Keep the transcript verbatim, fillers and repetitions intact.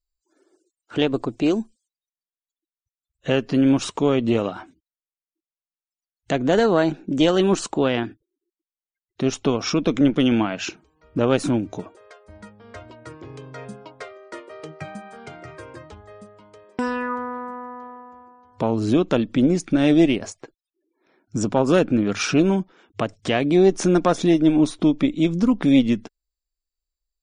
Хлеба купил? Это не мужское дело. Тогда давай, делай мужское. Ты что, шуток не понимаешь? Давай сумку. Ползет альпинист на Эверест. Заползает на вершину, подтягивается на последнем уступе и вдруг видит,